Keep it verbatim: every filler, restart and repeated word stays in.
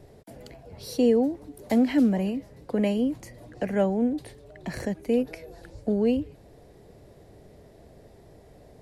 Lliw yng Nghymru gwneud rownd ychydig wy